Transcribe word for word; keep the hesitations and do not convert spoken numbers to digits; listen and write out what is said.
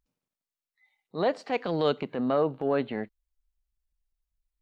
Let's take a look at the Moog Voyager